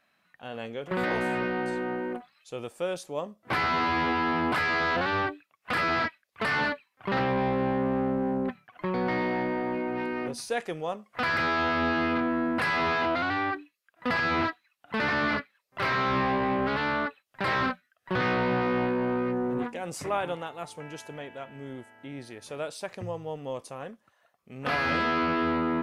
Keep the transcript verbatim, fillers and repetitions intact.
and then go to fourth fret. So the first one, the second one, and you can slide on that last one just to make that move easier. So that second one one more time, nine,